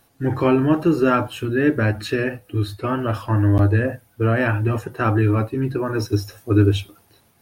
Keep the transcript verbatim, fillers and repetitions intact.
مکالمات ضبط شده بچه، دوستان و خانواده برای اهداف تبلیغاتی میتوانست استفاده بشود